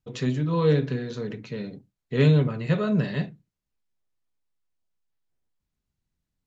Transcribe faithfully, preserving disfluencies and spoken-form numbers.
제주도에 대해서 이렇게 여행을 많이 해봤네.